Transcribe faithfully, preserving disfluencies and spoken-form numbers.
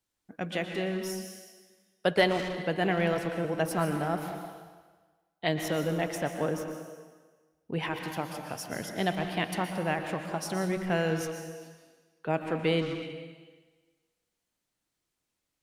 objectives. But then, but then I realized, okay, well, that's not enough. And so the next step was, we have to talk to customers. And if I can't talk to the actual customer because, God forbid,